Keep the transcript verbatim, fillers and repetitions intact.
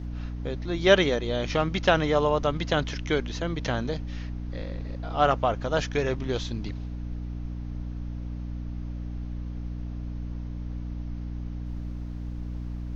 Evet, yarı yarı yani. Şu an bir tane Yalova'dan bir tane Türk gördüysen bir tane de e, Arap arkadaş görebiliyorsun diyeyim.